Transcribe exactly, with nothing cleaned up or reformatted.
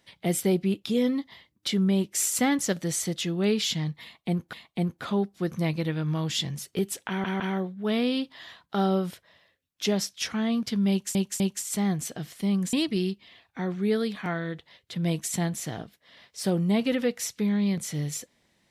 as they begin to make sense of the situation and and cope with negative emotions. It's our, our way of just trying to make, make, make sense of things maybe are really hard to make sense of. So negative experiences